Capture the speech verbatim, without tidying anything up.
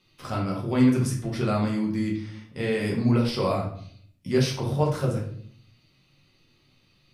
אנחנו רואים את זה בסיפור של העם היהודי מול השואה. יש כוחות חזקים.